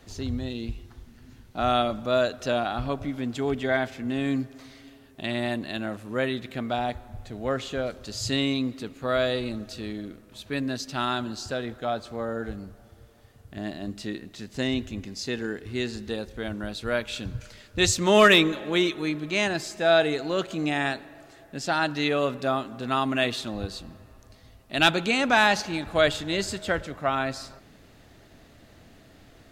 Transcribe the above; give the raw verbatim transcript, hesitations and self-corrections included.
See me. Uh, but uh, I hope you've enjoyed your afternoon and, and are ready to come back to worship, to sing, to pray, and to spend this time in the study of God's Word and and, and to, to think and consider His death, burial, and resurrection. This morning, we, we began a study at looking at this idea of de- denominationalism. And I began by asking a question: is the Church of Christ